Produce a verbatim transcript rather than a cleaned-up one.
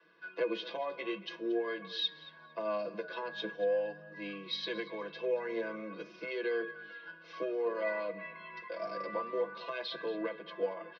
that was targeted towards uh, the concert hall, the civic auditorium, the theater, for um, uh, a more classical repertoire.